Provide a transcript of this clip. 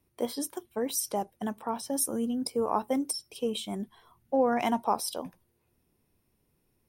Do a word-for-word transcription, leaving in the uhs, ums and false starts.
This is the first step in a process leading to authentication or an apostille.